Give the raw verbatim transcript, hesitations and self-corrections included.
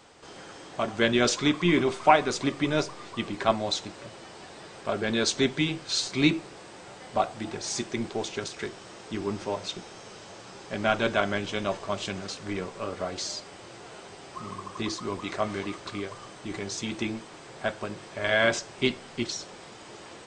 But when you are sleepy, you to fight the sleepiness, you become more sleepy. But when you are sleepy, sleep, but with the sitting posture straight, you won't fall asleep. Another dimension of consciousness will arise. This will become very clear. You can see things happen as it is.